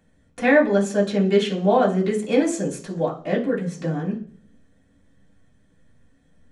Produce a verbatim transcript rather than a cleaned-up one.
Terrible as such ambition was, it is innocence to what Edward has done.